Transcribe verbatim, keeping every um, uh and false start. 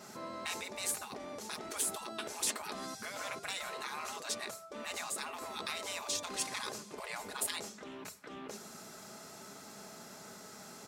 エピピスト、App Store もしくは Google Play よりダウンロードして、レディオさんろくは アイディー を取得してからご利用ください。